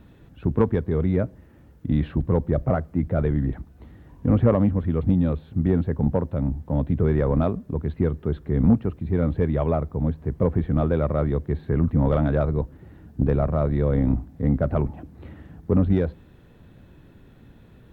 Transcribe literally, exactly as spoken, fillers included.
su propia teoría y su propia práctica de vivir. Yo no sé ahora mismo si los niños bien se comportan como Tito de Diagonal. Lo que es cierto es que muchos quisieran ser y hablar como este profesional de la radio, que es el último gran hallazgo de la radio en, en Cataluña. Buenos días.